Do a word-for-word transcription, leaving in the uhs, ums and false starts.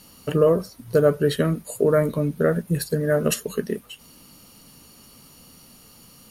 El Overlord de la prisión jura encontrar y exterminar a los fugitivos.